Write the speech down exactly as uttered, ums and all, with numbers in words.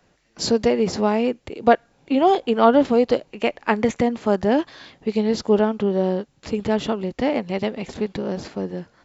so that is why they, but you know in order for you to get understand further we can just go down to the Singtel shop later and let them explain to us further